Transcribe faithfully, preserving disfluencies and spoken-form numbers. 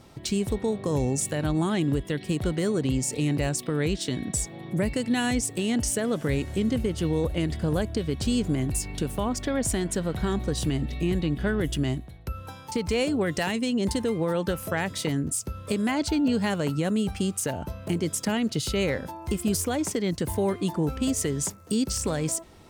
achievable goals that align with their capabilities and aspirations. Recognize and celebrate individual and collective achievements to foster a sense of accomplishment and encouragement. Today, we're diving into the world of fractions. Imagine you have a yummy pizza, and it's time to share. If you slice it into four equal pieces, each slice